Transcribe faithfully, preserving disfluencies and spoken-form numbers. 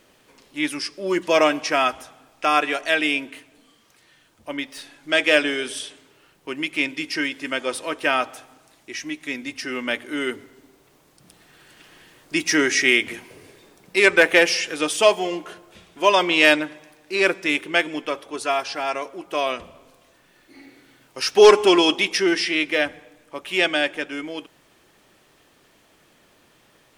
Jézus új parancsát tárja elénk, amit megelőz, hogy miként dicsőíti meg az Atyát, és miként dicsül meg ő. Dicsőség. Érdekes, ez a szavunk valamilyen érték megmutatkozására utal. A sportoló dicsősége, ha kiemelkedő módon